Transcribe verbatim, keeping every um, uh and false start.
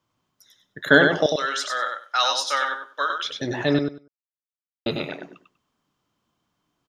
The current holders are Alistair Burt and Henry Lenihan.